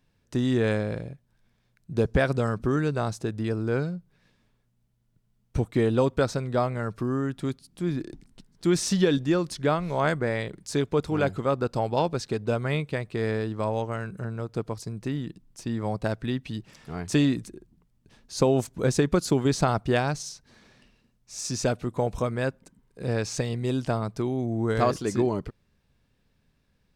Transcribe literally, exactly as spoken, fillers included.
euh, de perdre un peu là, dans ce deal-là pour que l'autre personne gagne un peu. Toi, toi, toi s'il y a le deal, tu gagnes, ouais, ben, tire pas trop ouais. la couverte de ton bord parce que demain, quand que, il va y avoir un, une autre opportunité, ils vont t'appeler. Puis, ouais. tu sais, sauve, essaye pas de sauver cent piastres si ça peut compromettre euh, cinq mille tantôt. Ou, euh, tasse l'ego un peu.